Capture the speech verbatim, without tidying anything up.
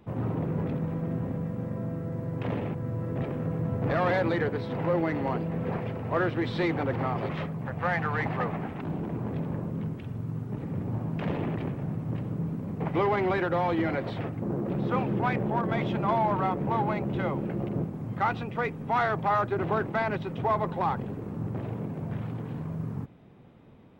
Arrowhead leader, this is Blue Wing one. Orders received and acknowledged. Preparing to regroup. Blue Wing leader to all units. Assume flight formation all around Blue Wing two. Concentrate firepower to divert bandits at twelve o'clock.